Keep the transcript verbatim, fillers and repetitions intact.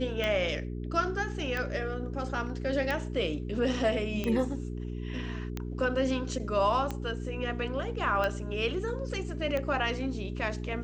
Sim, é. Quando assim, eu, eu não posso falar muito que eu já gastei, mas quando a gente gosta, assim, é bem legal. Assim, eles eu não sei se eu teria coragem de ir, que eu acho que é